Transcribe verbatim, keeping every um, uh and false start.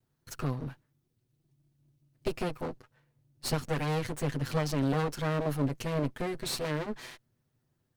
komen. Ik keek op, zag de regen tegen de glas- en loodramen van de kleine keuken slaan